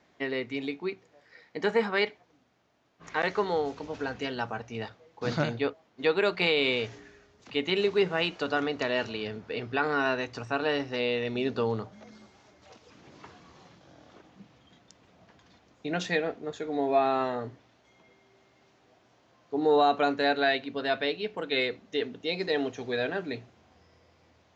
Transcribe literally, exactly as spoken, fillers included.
el de Team Liquid. Entonces, a ver, a ver cómo, cómo plantean la partida. Cuenten, yo, yo creo que, que Team Liquid va a ir totalmente al early, en, en plan a destrozarle desde el minuto uno. Y no sé, no, no sé cómo va cómo va a plantear el equipo de A P X, porque tiene que tener mucho cuidado en early.